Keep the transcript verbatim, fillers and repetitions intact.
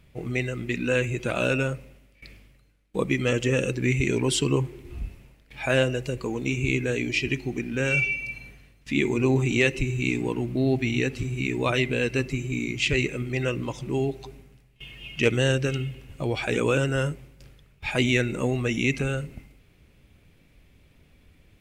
مؤمنا بالله تعالى وبما جاءت به رسله حالة كونه لا يشرك بالله في ألوهيته وربوبيته وعبادته شيئا من المخلوق جمادا أو حيوانا حيا أو ميتا